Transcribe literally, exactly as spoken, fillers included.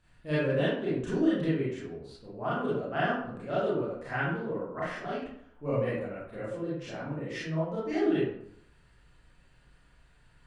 Evidently two individuals, the one with a lamp and the other with a candle or a rushlight, were making a careful examination of the building.